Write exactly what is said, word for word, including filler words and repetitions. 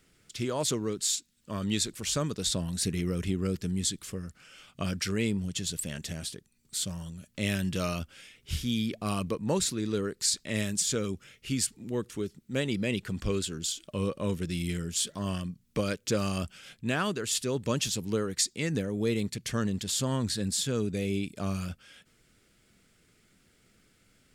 He also wrote uh, music for some of the songs that he wrote. He wrote the music for uh, Dream, which is a fantastic song, and uh, he, uh, but mostly lyrics, and so he's worked with many, many composers o- over the years, um, but uh, now there's still bunches of lyrics in there waiting to turn into songs, and so they, uh,